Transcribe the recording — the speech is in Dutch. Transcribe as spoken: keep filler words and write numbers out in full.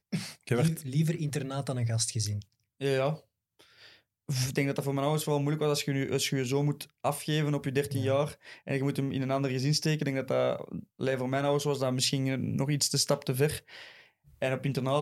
Werd... Liever internaat dan een gastgezin. Ja, ja. Ik denk dat dat voor mijn ouders wel moeilijk was als je je, als je, je zo moet afgeven op je dertien ja. jaar en je moet hem in een ander gezin steken. Ik denk dat dat voor mijn ouders was dat misschien nog iets te stap te ver. En op internaat